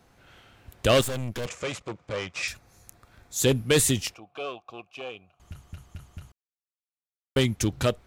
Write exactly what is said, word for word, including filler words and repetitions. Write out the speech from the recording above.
Dozen got Facebook page. Send message to girl called Jane. Going to cut